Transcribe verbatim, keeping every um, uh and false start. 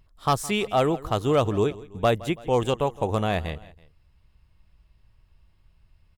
সাঁচী আৰু খাজুৰাহোলৈ বাহ্যিক পৰ্যটক সঘনাই আহে।